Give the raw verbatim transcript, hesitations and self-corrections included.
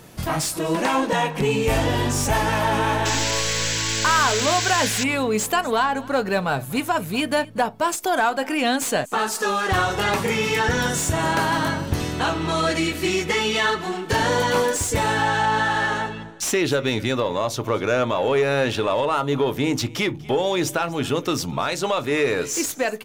Pastoral da Criança. Alô Brasil, está no ar o programa Viva a Vida da Pastoral da Criança. Pastoral da Criança, amor e vida em abundância. Seja bem-vindo ao nosso programa. Oi, Ângela. Olá, amigo ouvinte. Que bom estarmos juntos mais uma vez. Espero que